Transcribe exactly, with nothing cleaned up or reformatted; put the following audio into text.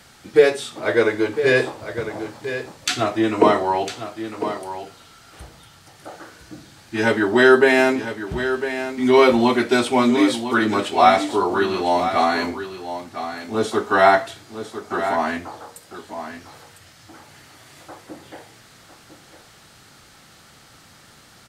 Pits. I got a good pit. I got a good pit. It's not the end of my world. Not the end of my world. You have your wear band. You have your wear band. You can go ahead and look at this one. These pretty much last for a really long time. Really long time. Unless they're cracked. Unless they're cracked. They're fine. They're fine.